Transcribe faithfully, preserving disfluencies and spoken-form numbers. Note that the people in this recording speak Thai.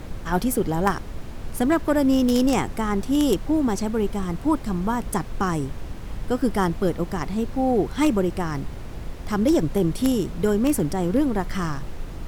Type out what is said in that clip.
เอาที่สุดแล้วล่ะสำหรับกรณีนี้เนี่ยการที่ผู้มาใช้บริการพูดคำว่าจัดไปก็คือการเปิดโอกาสให้ผู้ให้บริการทำได้อย่างเต็มที่โดยไม่สนใจเรื่องราคา